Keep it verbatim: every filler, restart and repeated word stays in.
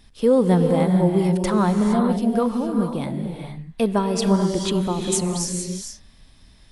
Kill them then while we have time, and then we can go home again, advised one of the chief officers.